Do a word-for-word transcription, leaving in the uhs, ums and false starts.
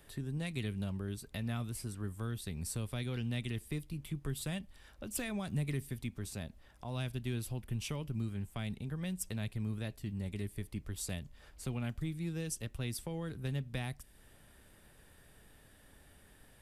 to the negative numbers, and now this is reversing. So if I go to negative fifty-two percent, let's say I want negative fifty percent. All I have to do is hold control to move and find increments, and I can move that to negative fifty percent. So when I preview this, it plays forward, then it backs.